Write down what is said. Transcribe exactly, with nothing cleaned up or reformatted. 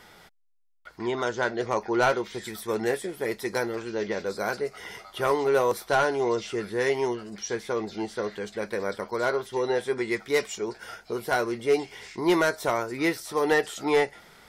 Nie ma żadnych okularów przeciwsłonecznych, tutaj cyganorzy do dziadogady. Ciągle o staniu, o siedzeniu, przesądni są też na temat okularów słonecznych, będzie pieprzył to cały dzień. Nie ma co, jest słonecznie.